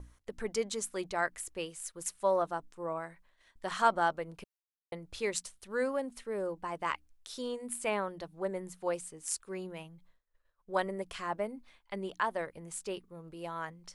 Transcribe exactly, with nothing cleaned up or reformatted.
The prodigiously dark space was full of uproar, the hubbub and confusion pierced through and through by that keen sound of women's voices screaming, one in the cabin and the other in the stateroom beyond.